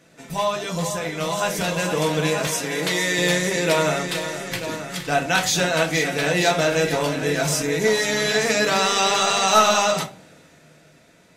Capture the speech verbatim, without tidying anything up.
پای حسین و حسن دمری اسیرم، در نقش عقیده یمن دمری اسیرم.